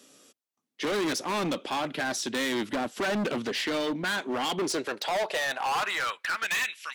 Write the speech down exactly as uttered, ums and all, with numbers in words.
Joining us on the podcast today, we've got friend of the show, Matt Robinson from Tall Can Audio, coming in from